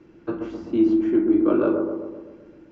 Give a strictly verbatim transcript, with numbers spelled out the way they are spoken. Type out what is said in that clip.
Seas trip with your love.